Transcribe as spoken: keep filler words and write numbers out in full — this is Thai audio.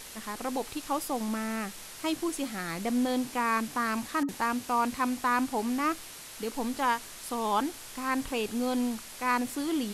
นะคะระบบที่เขาส่งมาให้ผู้เสียหายดำเนินการตามขั้นตามตอนทำตามผมนะเดี๋ยวผมจะสอนการเทรดเงินการซื้อเหรี